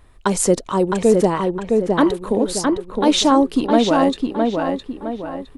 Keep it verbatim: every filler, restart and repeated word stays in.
I said I would I go there. I would go there. And of course, and of course, I shall keep my word. Keep my word. Keep my word.